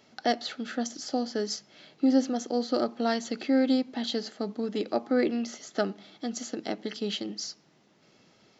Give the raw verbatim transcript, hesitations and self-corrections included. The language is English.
apps from trusted sources. Users must also apply security patches for both the operating system and system applications.